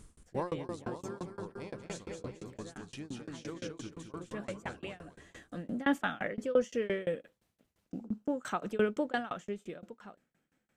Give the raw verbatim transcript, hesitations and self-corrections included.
不是很想练了，嗯，但反而就是不考，就是不跟老师学，不考。